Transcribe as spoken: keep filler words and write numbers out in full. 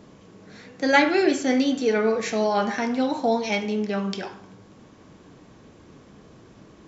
the library recently did a roadshow on Han Yong Hong and Lim Leong Geok